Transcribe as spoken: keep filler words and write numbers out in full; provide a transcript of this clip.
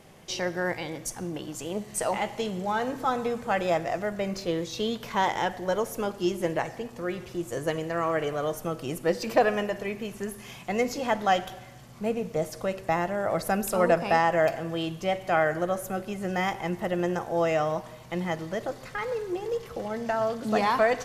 sugar, and it's amazing. So at the one fondue party I've ever been to, she cut up little Smokies into I think three pieces. I mean, they're already little Smokies, but she cut them into three pieces, and then she had like maybe Bisquick batter or some sort oh, okay. of batter, and we dipped our little Smokies in that and put them in the oil and had little tiny mini corn dogs like yeah. for a